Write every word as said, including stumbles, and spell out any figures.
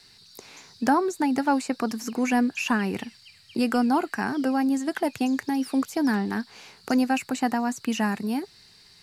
Dom znajdował się pod wzgórzem Shire. Jego norka była niezwykle piękna i funkcjonalna, ponieważ posiadała spiżarnię,